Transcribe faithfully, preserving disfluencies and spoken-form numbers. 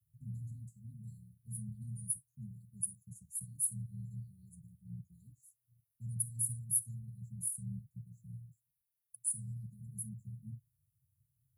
ability to read well is in many ways a prerequisite for success in all other areas of academic life, but it's also a skill we often assume that people have. So I thought it was important